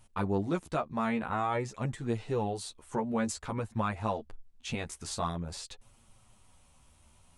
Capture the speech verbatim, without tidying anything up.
I will lift up mine eyes unto the hills, from whence cometh my help, chants the psalmist.